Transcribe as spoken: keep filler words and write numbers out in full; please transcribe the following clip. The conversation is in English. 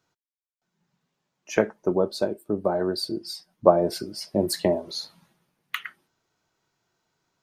Check the website for viruses, biases, and scams.